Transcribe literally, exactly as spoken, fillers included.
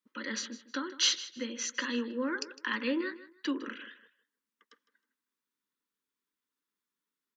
para su touch de Skyward Arena Tour.